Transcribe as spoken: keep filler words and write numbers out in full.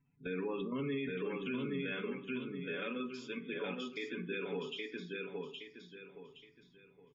There was no need there to imprison them. The Arabs simply confiscated their horse.